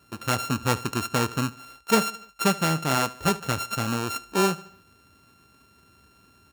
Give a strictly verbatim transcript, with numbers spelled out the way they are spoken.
The Cast and Perfectly Spoken, just check out our podcast channels or